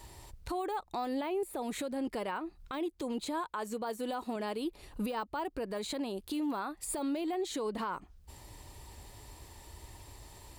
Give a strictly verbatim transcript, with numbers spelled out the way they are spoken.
थोडं ऑनलाईन संशोधन करा आणि तुमच्या आजूबाजूला होणारी व्यापार प्रदर्शने किंवा संमेलन शोधा.